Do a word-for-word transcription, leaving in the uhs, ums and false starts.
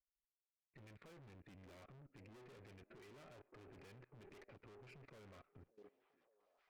In den folgenden sieben Jahren regierte er Venezuela als Präsident mit diktatorischen Vollmachten.